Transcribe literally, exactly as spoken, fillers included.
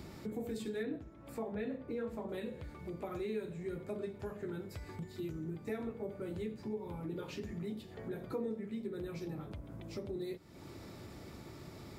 Professionnel, formel et informel. On parlait du public procurement, qui est le terme employé pour les marchés publics ou la commande publique de manière générale. Je crois qu'on est